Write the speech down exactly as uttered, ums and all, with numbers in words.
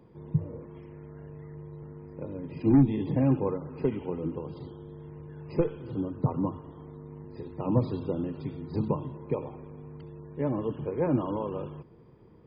중리 생고를 처리고는 도시 최선은 달마 달마 시간에 지금 집안 껴봐 양아도 되게 나와라